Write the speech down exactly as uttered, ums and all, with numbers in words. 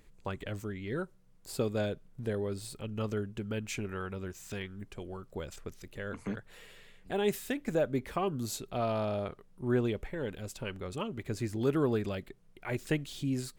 like every year, so that there was another dimension or another thing to work with with the character. And I think that becomes uh, really apparent as time goes on, because he's literally like, I think he's